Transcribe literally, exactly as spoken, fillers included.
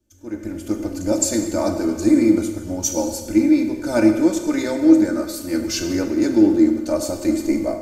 kuri pirms turpat gadsimta atdeva dzīvības par mūsu valsts brīvību, kā arī tos, kuri jau mūsdienās snieguši lielu ieguldījumu tās attīstībā.